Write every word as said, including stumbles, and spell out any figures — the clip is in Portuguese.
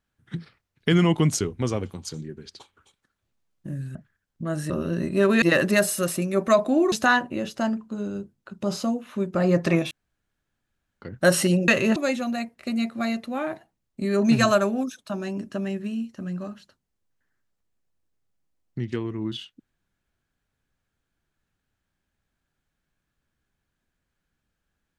Ainda não aconteceu, mas há de acontecer um dia destes. Mas eu, eu, eu- desses assim, eu procuro. Este ano, este ano que, que passou, fui para aí a três. Ok? Assim, eu vejo onde é, que- quem é que vai atuar. E o Miguel Uhum. Araújo também, também vi, também gosto. Miguel Araújo.